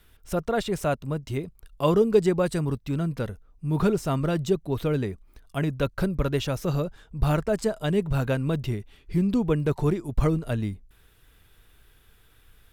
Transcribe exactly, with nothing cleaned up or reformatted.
सतराशे सात मध्ये औरंगजेबाच्या मृत्यूनंतर मुघल साम्राज्य कोसळले आणि दख्खन प्रदेशासह भारताच्या अनेक भागांमध्ये हिंदू बंडखोरी उफाळून आली.